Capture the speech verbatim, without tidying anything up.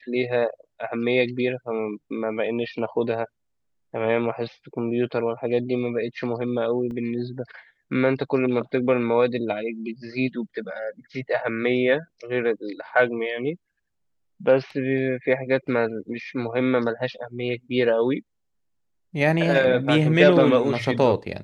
ليها أهمية كبيرة فما بقيناش ناخدها. تمام. وحصة الكمبيوتر والحاجات دي ما بقتش مهمة أوي بالنسبة. أما أنت كل ما بتكبر المواد اللي عليك بتزيد وبتبقى بتزيد أهمية غير الحجم يعني. بس في في حاجات ما مش مهمة ملهاش أهمية كبيرة أوي. يعني آه، فعشان كده ما بيهملوا بقوش يدوا. النشاطات يعني.